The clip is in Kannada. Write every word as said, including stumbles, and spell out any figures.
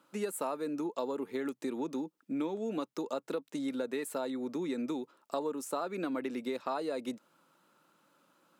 ವ್ಯಕ್ತಿಯ ಸಾವೆಂದು ಅವರು ಹೇಳುತ್ತಿರುವುದು ನೋವು ಮತ್ತು ಅತೃಪ್ತಿಯಿಲ್ಲದೆ ಸಾಯುವುದು ಎಂದು ಅವರು ಸಾವಿನ ಮಡಿಲಿಗೆ ಹಾಯಾಗಿ